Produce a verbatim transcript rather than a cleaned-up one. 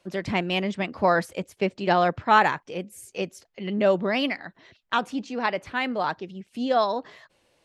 It's our time management course. It's fifty dollars product. It's, it's a no brainer. I'll teach you how to time block. If you feel